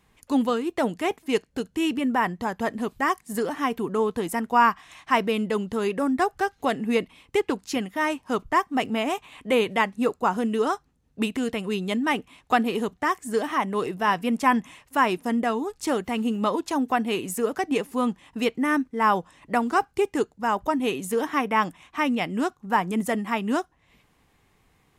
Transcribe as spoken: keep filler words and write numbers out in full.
Cùng với tổng kết việc thực thi biên bản thỏa thuận hợp tác giữa hai thủ đô thời gian qua, hai bên đồng thời đôn đốc các quận huyện tiếp tục triển khai hợp tác mạnh mẽ để đạt hiệu quả hơn nữa. Bí thư Thành ủy nhấn mạnh, quan hệ hợp tác giữa Hà Nội và Viêng Chăn phải phấn đấu trở thành hình mẫu trong quan hệ giữa các địa phương Việt Nam, Lào, đóng góp thiết thực vào quan hệ giữa hai đảng, hai nhà nước và nhân dân hai nước.